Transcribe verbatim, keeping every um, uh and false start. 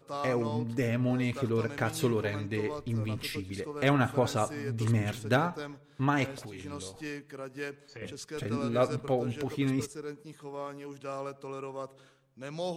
è un demone che lo cazzo lo rende invincibile. È una cosa di merda, ma è quello. Sì. Cioè, la, un, po', un pochino di...